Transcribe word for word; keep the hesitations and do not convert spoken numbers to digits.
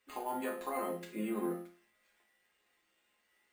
Columbia product in Europe.